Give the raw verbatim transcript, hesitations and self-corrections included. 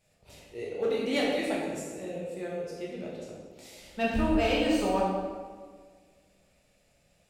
Och det, det hjälper ju faktiskt, för jag skriver bättre sen. Men prov är ju så,